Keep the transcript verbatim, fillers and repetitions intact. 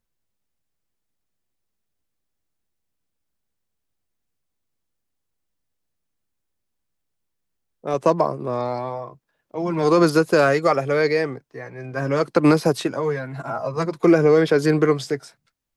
اه طبعا. آه اول موضوع بالذات هيجوا على الاهلاويه جامد، يعني الاهلاويه اكتر ناس هتشيل قوي، يعني اعتقد كل الاهلاويه مش عايزين بيراميدز تكسب.